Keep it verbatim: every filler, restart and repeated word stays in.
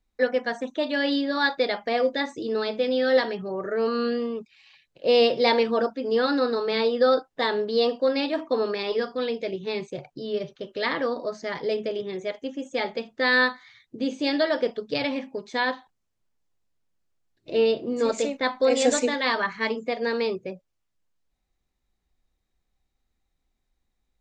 Lo que pasa es que yo he ido a terapeutas y no he tenido la mejor, mm, eh, la mejor opinión o no me ha ido tan bien con ellos como me ha ido con la inteligencia. Y es que, claro, o sea, la inteligencia artificial te está diciendo lo que tú quieres escuchar, eh, Sí, no te sí, está eso poniendo a sí. trabajar internamente.